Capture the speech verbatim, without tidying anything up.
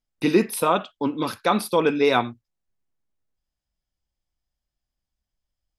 glitzert und macht ganz dolle Lärm.